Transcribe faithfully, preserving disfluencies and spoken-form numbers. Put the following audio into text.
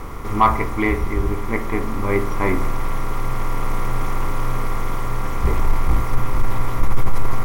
marketplace is reflected by size.